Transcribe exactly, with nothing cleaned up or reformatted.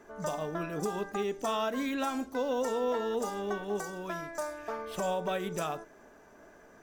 বাউল হতে পারিলাম কই, সবাই ডাক